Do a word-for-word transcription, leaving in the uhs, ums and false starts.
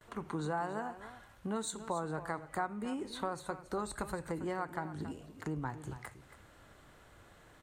proposada no suposa cap canvi sobre els factors que afectarien el canvi climàtic.